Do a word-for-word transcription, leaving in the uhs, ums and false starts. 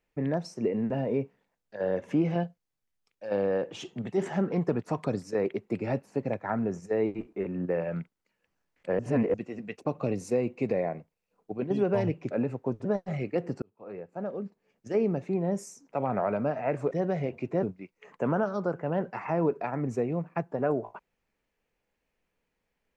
النفس لانها ايه، آه فيها، آه ش- بتفهم انت بتفكر ازاي، اتجاهات فكرك عامله ازاي، ال- آه، مثلا بت- بتفكر ازاي كده يعني. وبالنسبه اكيد بقى طبعا. للكتاب الف الكتب بقى، هي جت تلقائيه، فانا قلت زي ما في ناس طبعا علماء عرفوا الكتابه هي الكتاب دي، طب ما انا اقدر كمان احاول اعمل زيهم حتى لو